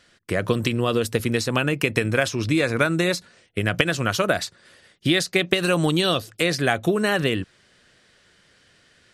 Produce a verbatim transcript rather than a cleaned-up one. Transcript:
que ha continuado este fin de semana y que tendrá sus días grandes en apenas unas horas. Y es que Pedro Muñoz es la cuna del